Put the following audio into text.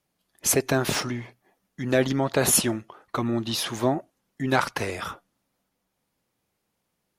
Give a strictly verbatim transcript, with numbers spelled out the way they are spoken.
C'est un flux, une alimentation, comme on dit souvent, une artère.